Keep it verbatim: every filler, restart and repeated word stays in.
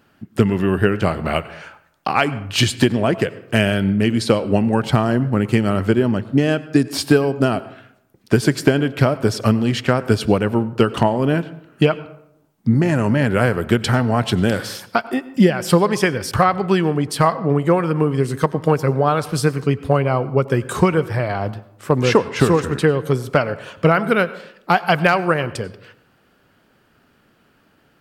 the movie we're here to talk about, I just didn't like it. And maybe saw it one more time when it came out on video. I'm like, yeah, it's still not. This extended cut, this unleashed cut, this whatever they're calling it. Yep. Man, oh man, did I have a good time watching this. Uh, it, yeah, so let me say this. Probably when we talk, when we go into the movie, there's a couple points I want to specifically point out what they could have had from the sure, sure, source sure. material because it's better. But I'm going to, I've now ranted.